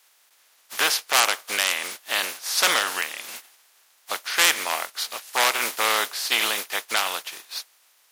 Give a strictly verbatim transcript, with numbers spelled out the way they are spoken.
This product name and Simmering are trademarks of Freudenberg Sealing Technologies.